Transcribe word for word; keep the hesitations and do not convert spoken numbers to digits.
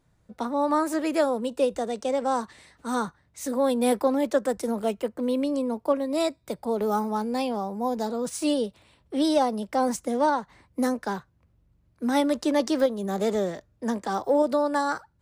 パフォーマンスビデオを見ていただければ、あ、すごいね、この人たちの楽曲耳に残るねってコールいちいちきゅうは思うだろうし、We Are に関しては、なんか、前向きな気分になれる、なんか王道な